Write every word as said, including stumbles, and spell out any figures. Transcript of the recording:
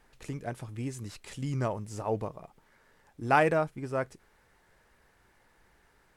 klingt einfach wesentlich cleaner und sauberer. Leider, wie gesagt,